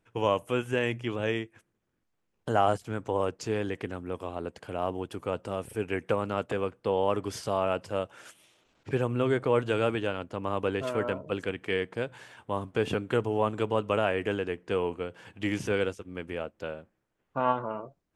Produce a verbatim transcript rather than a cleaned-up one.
वापस जाएं कि भाई लास्ट में पहुंचे लेकिन हम लोग का हालत ख़राब हो चुका था। फिर रिटर्न आते वक्त तो और गुस्सा आ रहा था। फिर हम लोग एक और जगह भी जाना था, महाबलेश्वर हाँ टेम्पल करके एक है। वहाँ पे शंकर भगवान का बहुत बड़ा आइडल है, देखते होगे रील्स वगैरह सब में भी आता है। हाँ हाँ।